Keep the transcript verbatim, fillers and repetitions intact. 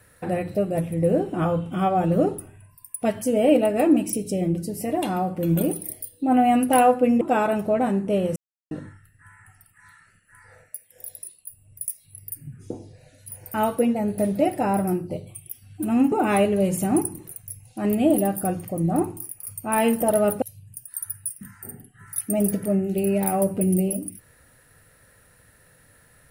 గరిటతో గరిటెడు ఆవాలు పచ్చివే ఇలాగా మిక్సీ చేయండి. చూసారా ఆవపిండి, మనం ఎంత ఆవపిండి కారం కూడా అంతే వేసుకోవాలి. ఆవపిండి ఎంత అంటే కారం అంతే. మనం ఆయిల్ వేసాం, అన్నీ ఇలా కలుపుకుందాం. ఆయిల్ తర్వాత మెంతిపిండి, ఆవపిండి,